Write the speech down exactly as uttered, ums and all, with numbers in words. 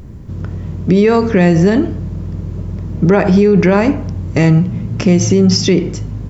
Beo Crescent Bright Hill Drive and Caseen Street